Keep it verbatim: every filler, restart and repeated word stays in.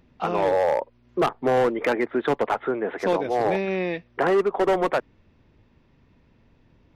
あの、まあ、もうにかげつちょっと経つんですけども、そうですね、だいぶ子供たち